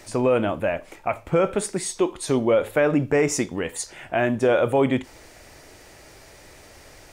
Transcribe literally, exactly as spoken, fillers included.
to learn out there. I've purposely stuck to uh, fairly basic riffs and uh, avoided